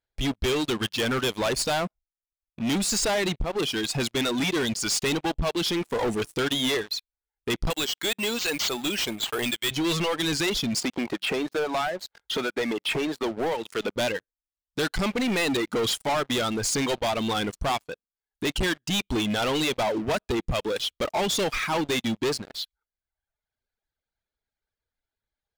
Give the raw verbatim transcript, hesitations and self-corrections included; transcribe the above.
you build a regenerative lifestyle? New Society Publishers has been a leader in sustainable publishing for over thirty years. They publish good news and solutions for individuals and organizations seeking to change their lives so that they may change the world for the better. Their company mandate goes far beyond the single bottom line of profit. They care deeply not only about what they publish, but also how they do business.